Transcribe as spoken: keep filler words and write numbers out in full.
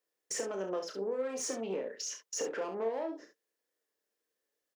some of the most worrisome years. So drum roll.